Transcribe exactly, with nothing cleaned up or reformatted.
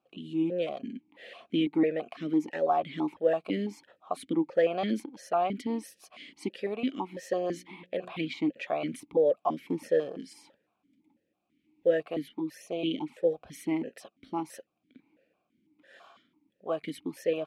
Union. The agreement covers allied health workers, hospital cleaners, scientists, security officers, and patient transport officers. Workers will see a four percent plus Workers will see a